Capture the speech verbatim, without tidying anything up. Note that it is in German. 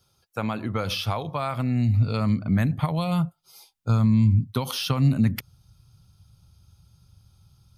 sag mal, überschaubaren ähm, Manpower ähm, doch schon eine